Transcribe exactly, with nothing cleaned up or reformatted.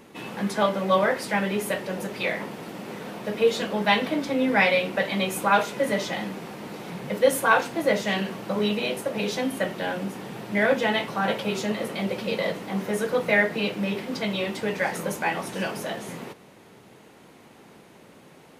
until the lower extremity symptoms appear. The patient will then continue riding, but in a slouched position. If this slouched position alleviates the patient's symptoms, neurogenic claudication is indicated, and physical therapy may continue to address the spinal stenosis.